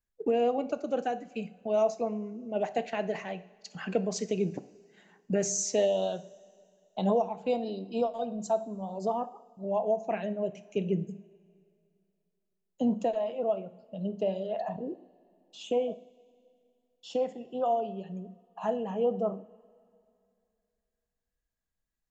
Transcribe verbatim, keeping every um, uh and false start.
و وأنت تقدر تعدّي فيه، هو أصلًا ما باحتاجش أعدّل حاجة، حاجات بسيطة جدًا. بس آه، يعني هو حرفيًا الAI من ساعة ما ظهر هو وفّر علينا وقت كتير جدًا. أنت إيه رأيك؟ يعني أنت هل شايف شايف الAI يعني هل هيقدر